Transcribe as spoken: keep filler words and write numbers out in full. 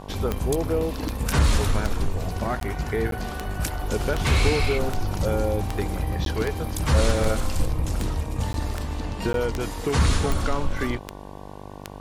een voorbeeld, volgens mij heb ik het al een paar keer gegeven. Het beste voorbeeld uh, ding is, hoe heet het? Uh, de, de Donkey Kong Country